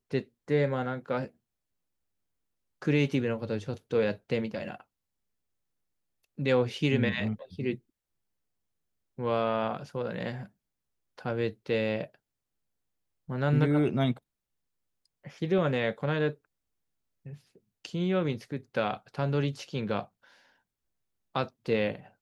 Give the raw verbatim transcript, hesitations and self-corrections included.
てって、まあなんか、クリエイティブなことをちょっとやってみたいな。で、お昼目、うんうん、お昼は、そうだね、食べて、まあなんだか、昼何か昼はね、この間、金曜日に作ったタンドリーチキンがあって、